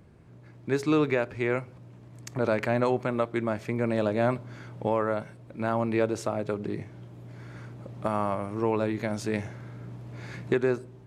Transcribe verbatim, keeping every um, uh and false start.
This little gap here that I kind of opened up with my fingernail again, or uh, now on the other side of the uh, roller, you can see it is